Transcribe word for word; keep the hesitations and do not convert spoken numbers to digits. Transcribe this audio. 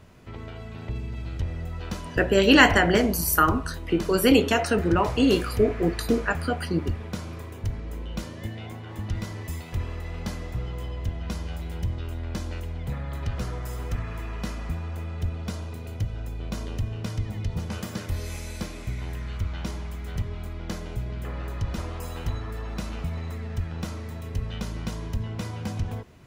Repérez la tablette du centre, puis posez les quatre boulons et écrous au trou approprié.